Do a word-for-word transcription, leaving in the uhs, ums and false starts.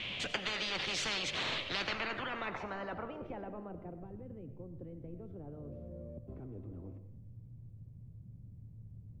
de dieciséis. La temperatura máxima de la provincia la va a marcar Valverde con treinta y dos grados. Cámbiate una voz.